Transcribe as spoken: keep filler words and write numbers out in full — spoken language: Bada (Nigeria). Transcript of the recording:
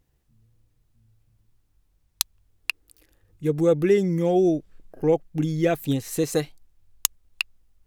Yabua blei nyou clok blia fian sese.